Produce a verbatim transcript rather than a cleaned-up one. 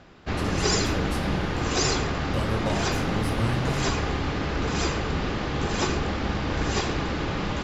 Butterball.